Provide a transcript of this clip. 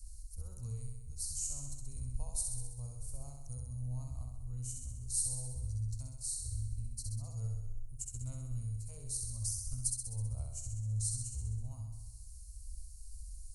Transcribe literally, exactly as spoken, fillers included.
Thirdly, this is shown to be impossible by the fact that when one operation of the soul is intense, it impedes another, which could never be the case unless the principle of action were essentially one.